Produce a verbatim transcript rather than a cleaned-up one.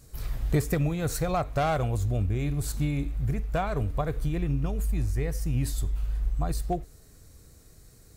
Testemunhas relataram aos bombeiros que gritaram para que ele não fizesse isso, mas pouco